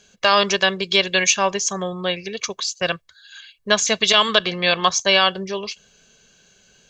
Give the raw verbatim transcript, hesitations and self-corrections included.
Daha önceden bir geri dönüş aldıysan onunla ilgili çok isterim. Nasıl yapacağımı da bilmiyorum. Aslında yardımcı olur.